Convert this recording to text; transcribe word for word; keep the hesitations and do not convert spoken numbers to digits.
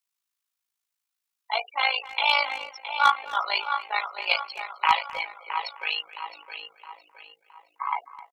Okay, and last but not least, don't forget to add them to the screen.